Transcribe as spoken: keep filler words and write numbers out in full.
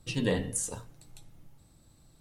precedenza